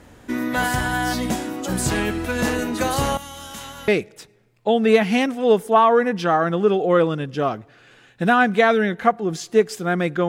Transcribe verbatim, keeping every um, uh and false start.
좀 슬픈 거. Baked. Only a handful of flour in a jar and a little oil in a jug. And now I'm gathering a couple of sticks that I may go